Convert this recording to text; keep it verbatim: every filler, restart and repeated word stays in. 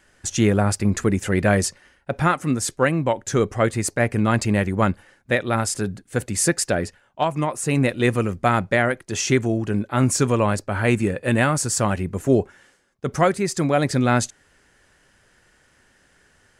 last year, lasting twenty-three days. Apart from the Springbok Tour protest back in nineteen eighty-one, that lasted fifty-six days, I've not seen that level of barbaric, dishevelled and uncivilised behaviour in our society before. The protest in Wellington last